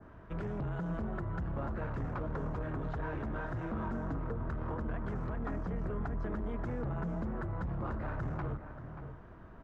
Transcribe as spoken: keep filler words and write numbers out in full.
Wakati mtoto kwenu chai maziwa, unajifanya chizo umechanganyikiwa. Wakati